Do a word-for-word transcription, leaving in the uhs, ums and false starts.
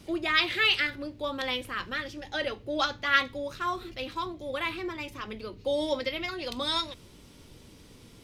กูย้ายให้อะมึงกลัวแมลงสาบมากเลยใช่ไหมเออเดี๋ยวกูเอาจานกูเข้าไปห้องกูก็ได้ให้แมลงสาบมันอยู่กับกูมันจะได้ไม่ต้องอยู่กับมึง